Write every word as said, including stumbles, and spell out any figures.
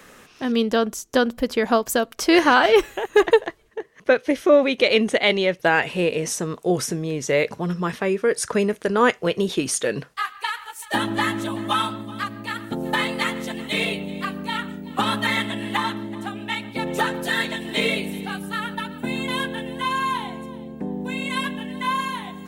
I mean, don't don't put your hopes up too high. But before we get into any of that, here is some awesome music. One of my favourites, Queen of the Night, Whitney Houston. I got the stuff that you want. I got the thing that you need. I got more than enough to make you drop to your knees. 'Cause I'm the queen of the night. Queen of the night.